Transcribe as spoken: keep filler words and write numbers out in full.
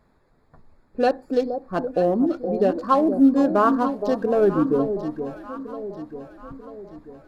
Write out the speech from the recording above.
Plötzlich hat Om wieder tausende wahrhafte Gläubige.